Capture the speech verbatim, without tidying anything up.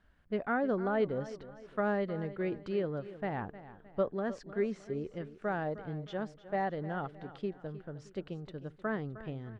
They are the lightest, fried in a great deal of fat, but less greasy if fried in just fat enough to keep them from sticking to the frying pan.